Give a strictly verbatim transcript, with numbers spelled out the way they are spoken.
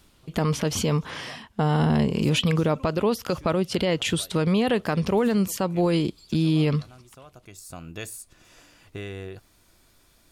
Там совсем, я уж не говорю о подростках, порой теряет чувство меры, контроля над собой и...